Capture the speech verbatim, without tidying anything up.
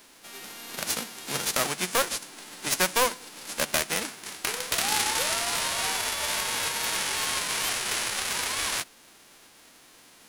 We'll start with you first. Please step forward. Step back in.